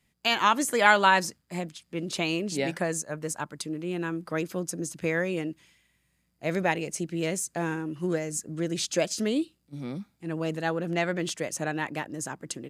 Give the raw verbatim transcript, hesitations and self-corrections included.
And obviously our lives have been changed yeah. because of this opportunity. And I'm grateful to Mister Perry and everybody at T P S um, who has really stretched me mm-hmm. in a way that I would have never been stretched had I not gotten this opportunity.